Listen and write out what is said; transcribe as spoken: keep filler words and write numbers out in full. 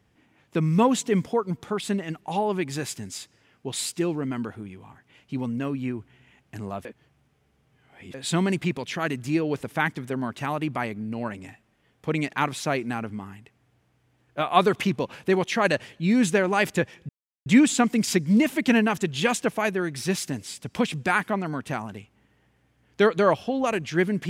the most important person in all of existence will still remember who you are. He will know you and love it. So many people try to deal with the fact of their mortality by ignoring it, putting it out of sight and out of mind. Uh, other people, they will try to use their life to do something significant enough to justify their existence, to push back on their mortality. There, there are a whole lot of driven people